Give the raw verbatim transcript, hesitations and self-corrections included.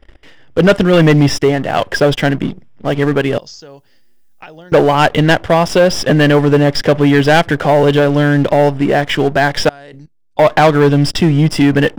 but nothing really made me stand out because I was trying to be like everybody else. So I learned a lot in that process, and then over the next couple of years after college, I learned all of the actual backside algorithms to YouTube, and it